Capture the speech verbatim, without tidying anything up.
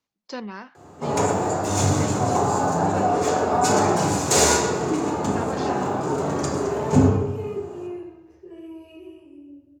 Dyna